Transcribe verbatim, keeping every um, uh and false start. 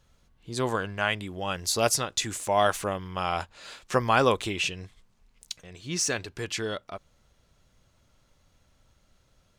He's over in ninety-one, so that's not too far from uh, from my location. And he sent a picture of